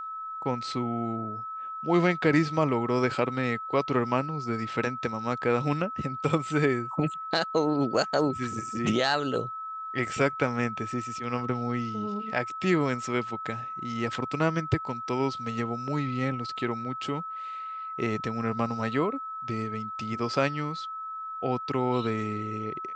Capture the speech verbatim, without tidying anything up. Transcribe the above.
Con su muy buen carisma logró dejarme cuatro hermanos de diferente mamá cada una. Entonces, Wow, wow, sí, sí, sí. diablo. Exactamente, sí, sí, sí, un hombre muy Mm. activo en su época. Y afortunadamente con todos me llevo muy bien, los quiero mucho. Eh, tengo un hermano mayor de veintidós años, otro de